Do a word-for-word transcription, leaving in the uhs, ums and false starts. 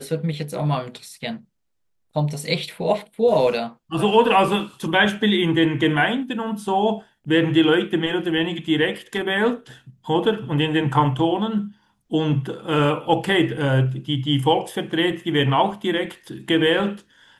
Das würde mich jetzt auch mal interessieren. Kommt das echt vor- oft vor, oder? Also, oder also zum Beispiel in den Gemeinden und so werden die Leute mehr oder weniger direkt gewählt, oder? Und in den Kantonen. Und äh, okay, äh, die, die Volksvertreter, die werden auch direkt gewählt.